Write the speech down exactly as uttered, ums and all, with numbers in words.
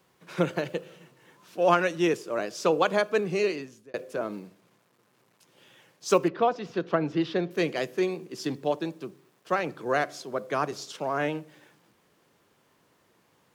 Right? four hundred years, all right. So what happened here is that, um, so because it's a transition thing, I think it's important to try and grasp what God is trying